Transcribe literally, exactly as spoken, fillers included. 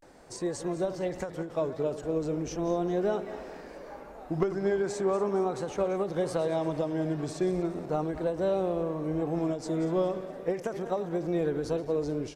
სიესმოდაც ერთად ვიყავით, რაც ყველაზე მნიშვნელოვანია და უბედნიერესი ვარ, რომ მე მაგ საშუალება დღეს აი ამ ადამიანების წინ დამეკრა და მიმიღო მონაწილეობა. ერთად ვიყავით ბედნიერები, ეს არის ყველაზე მნიშვნელოვანი.